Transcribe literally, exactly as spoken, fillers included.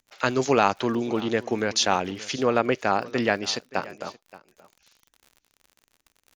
hanno volato lungo linee commerciali fino alla metà degli anni settanta.